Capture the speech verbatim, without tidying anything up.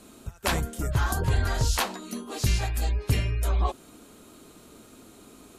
Thank you. How can I show you? Wish I could get the whole